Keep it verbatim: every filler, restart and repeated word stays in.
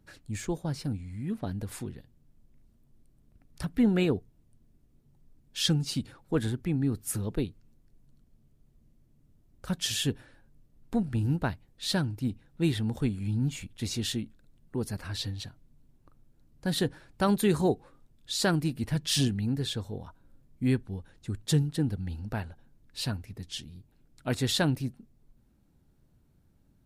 你说话像鱼丸的妇人。他并没有生气，或者是并没有责备，他只是不明白上帝为什么会允许这些事落在他身上。但是当最后上帝给他指明的时候啊，约伯就真正的明白了上帝的旨意，而且上帝